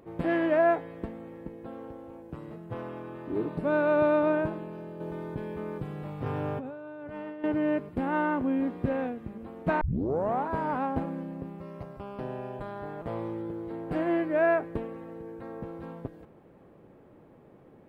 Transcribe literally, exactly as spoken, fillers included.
Yeah. We'll burn. But anytime we turn back. Yeah.